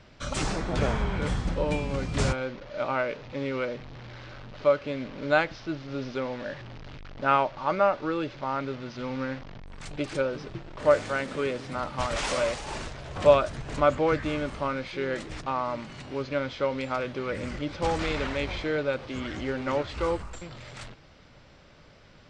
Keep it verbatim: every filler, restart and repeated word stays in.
Oh my god. Alright, anyway. Fucking, next is the zoomer. Now, I'm not really fond of the zoomer, because, quite frankly, it's not how I play. But, my boy Demon Punisher, um, was gonna show me how to do it, and he told me to make sure that the, your no-scope